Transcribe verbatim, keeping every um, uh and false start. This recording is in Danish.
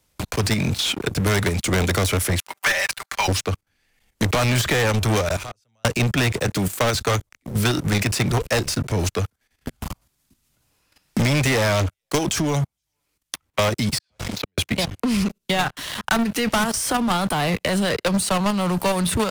på din... Det behøver ikke være Instagram, det kan også være Facebook. Hvad er det, du poster? Vi er bare nysgerrige, om du har så meget indblik, at du faktisk godt ved, hvilke ting du altid poster. Mine, det er gåture og is, som jeg spiser. Ja, ja. Jamen, det er bare så meget dig. Altså, om sommeren, når du går en tur,